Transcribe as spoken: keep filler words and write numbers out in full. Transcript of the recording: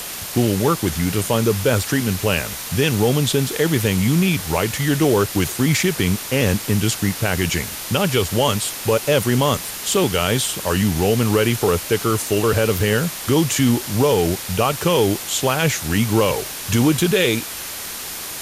who will work with you to find the best treatment plan. Then Roman sends everything you need right to your door with free shipping and indiscreet packaging. Not just once, but every month. So guys, are you Roman ready for a thicker, fuller head of hair? Go to ro dot co slash regrow. Do it today